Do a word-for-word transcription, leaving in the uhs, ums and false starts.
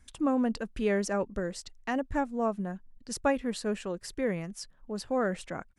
The moment of Pierre's outburst, Anna Pavlovna, despite her social experience, was horror-struck.